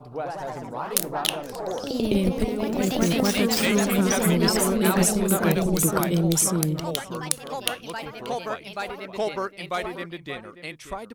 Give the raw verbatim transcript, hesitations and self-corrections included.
West has him riding around on his horse. Colbert invited him to dinner and tried to